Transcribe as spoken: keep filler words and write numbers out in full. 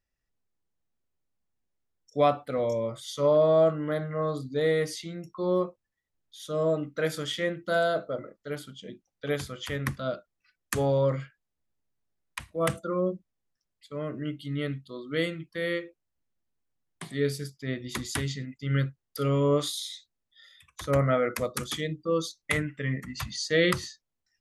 cuatro son menos de cinco, son trescientos ochenta, espérame, trescientos ochenta por cuatro, son mil quinientos veinte, si es este dieciséis centímetros, son, a ver, cuatrocientos entre dieciséis,